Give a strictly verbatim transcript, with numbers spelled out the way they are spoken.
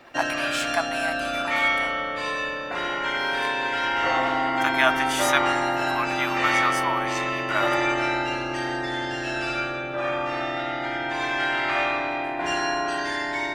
A když kam nejraději chodíte? Tak já teď jsem hodně omezil svou režijní práci.